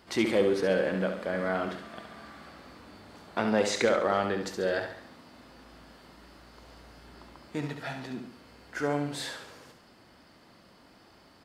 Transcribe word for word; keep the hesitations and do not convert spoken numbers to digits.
two cables there that end up going around, and they skirt around into their independent drums.